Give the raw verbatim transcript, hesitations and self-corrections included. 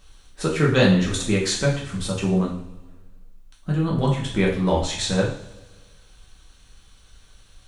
Such revenge was to be expected from such a woman. "I do not want you to be at a loss," she said.